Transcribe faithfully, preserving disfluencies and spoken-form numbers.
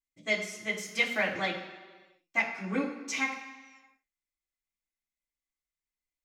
that's that's different, like that group tech